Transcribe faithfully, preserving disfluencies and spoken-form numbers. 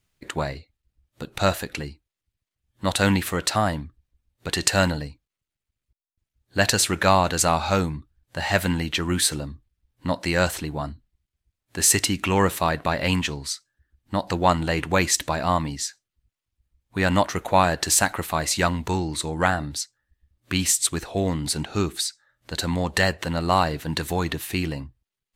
way, but perfectly, not only for a time, but eternally. Let us regard as our home the heavenly Jerusalem, not the earthly one, the city glorified by angels, not the one laid waste by armies. We are not required to sacrifice young bulls or rams, beasts with horns and hoofs that are more dead than alive and devoid of feeling.